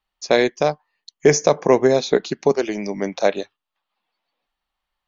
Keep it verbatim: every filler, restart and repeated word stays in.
Saeta, esta provee a su equipo de la indumentaria.